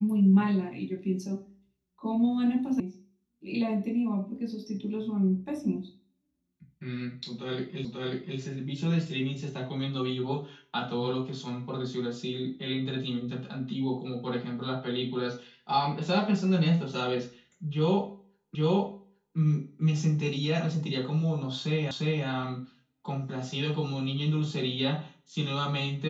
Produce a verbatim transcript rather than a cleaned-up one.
muy mala y yo pienso, ¿cómo van a pasar? Y la gente ni va porque sus títulos son pésimos. Mm, total, el, total, el servicio de streaming se está comiendo vivo a todo lo que son, por decirlo así, el entretenimiento antiguo, como por ejemplo las películas. Am, estaba pensando en esto, ¿sabes? Yo, yo mm, me sentiría, me sentiría como, no sé, no sé, am, complacido como un niño en dulcería si nuevamente